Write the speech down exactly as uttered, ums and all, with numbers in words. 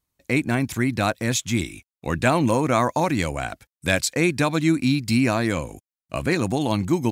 eight nine three dot S G or download our audio app. That's A W E D I O. Available on Google